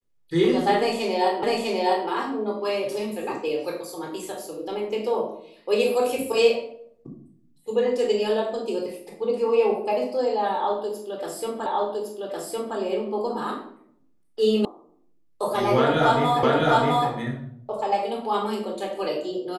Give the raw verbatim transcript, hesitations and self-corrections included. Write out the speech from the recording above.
Por Sí, tratar de sí. generar, de generar más, uno puede, puede enfermarte y el cuerpo somatiza absolutamente todo. Oye, Jorge, fue súper entretenido hablar contigo. Te, te juro que voy a buscar esto de la autoexplotación para autoexplotación para leer un poco más. Y ojalá que nos Igual a mí, podamos, igual a mí podamos, también. ojalá que nos podamos encontrar por aquí.